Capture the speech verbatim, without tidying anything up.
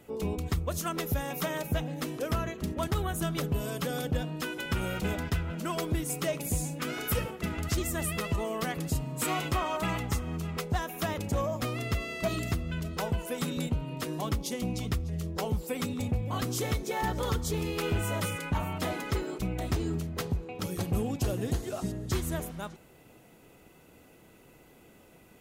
What's wrong with fair, fair, fair? The running, one who was on me, da, da, da, da. No mistakes. Jesus, not correct. So correct. Perfect, oh. Hey, unfailing, unchanging, unfailing, unchangeable Jesus. After you and you. Oh, you know, Charlie. Jesus, not